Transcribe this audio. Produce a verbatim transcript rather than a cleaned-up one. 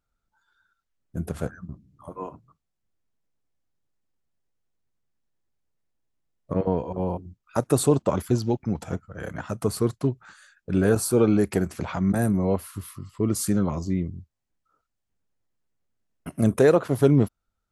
انت فاهم؟ اه اه اه. حتى صورته على الفيسبوك مضحكة، يعني حتى صورته اللي هي الصورة اللي كانت في الحمام هو في في فول الصين العظيم. انت ايه رأيك في فيلم